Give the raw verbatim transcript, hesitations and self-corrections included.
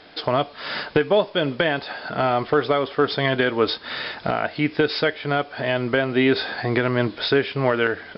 this one up. They've both been bent. Um, first, that was the first thing I did was uh, heat this section up and bend these and get them in position where they're